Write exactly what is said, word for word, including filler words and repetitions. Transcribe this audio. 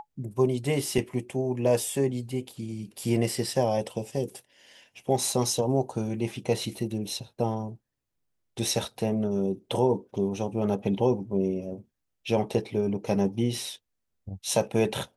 Une bonne idée, c'est plutôt la seule idée qui, qui est nécessaire à être faite. Je pense sincèrement que l'efficacité de certains, de certaines euh, drogues, qu'aujourd'hui on appelle drogue, mais euh, j'ai en tête le, le cannabis, ça peut être